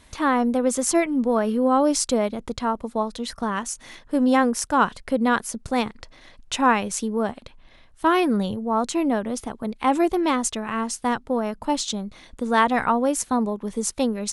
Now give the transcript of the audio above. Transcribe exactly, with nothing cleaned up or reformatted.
time there was a certain boy who always stood at the top of Walter's class, whom young Scott could not supplant, try as he would. Finally, Walter noticed that whenever the master asked that boy a question, the latter always fumbled with his fingers